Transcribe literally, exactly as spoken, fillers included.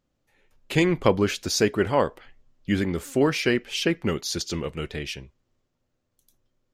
King published the Sacred Harp, using the four-shape shape note system of notation.